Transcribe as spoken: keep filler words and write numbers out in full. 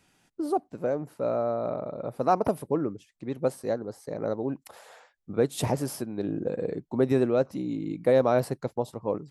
بالظبط فاهم. ف... فده عامة في كله مش في الكبير بس يعني. بس يعني انا بقول ما بقتش حاسس ان ال- الكوميديا دلوقتي جايه معايا سكه في مصر خالص.